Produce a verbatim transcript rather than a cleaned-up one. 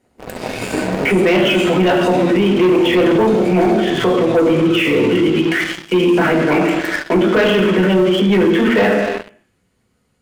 Schubert, je pourrais la proposer éventuellement au mouvement, que ce soit pour des mutuelles, de l'électricité par exemple. En tout cas, je voudrais aussi euh, tout faire